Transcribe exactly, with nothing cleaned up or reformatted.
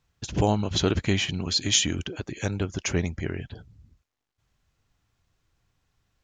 His form of certification was issued at the end of the training period.